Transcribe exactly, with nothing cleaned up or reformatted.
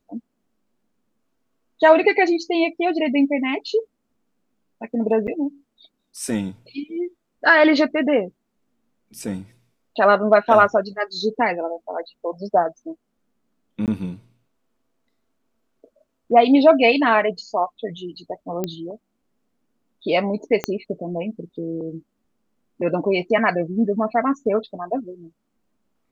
Que a única que a gente tem aqui é o direito da internet, aqui no Brasil, né? Sim. E a L G P D. Sim. Que ela não vai falar é. só de dados digitais, ela vai falar de todos os dados, né? Uhum. E aí me joguei na área de software, de, de tecnologia, que é muito específica também, porque eu não conhecia nada, eu vim de uma farmacêutica, nada a ver, né?